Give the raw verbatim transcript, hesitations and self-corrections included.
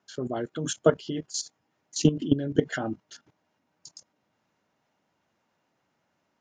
des Verwaltungspakets sind Ihnen bekannt.